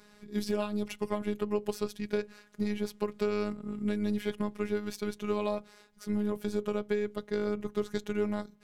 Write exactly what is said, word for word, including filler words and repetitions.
vzdělání a předpokládám, že to bylo poselství té knihy, že sport není všechno, protože vy jste vystudovala, jak jsem viděl, fyzioterapii, pak doktorské studium na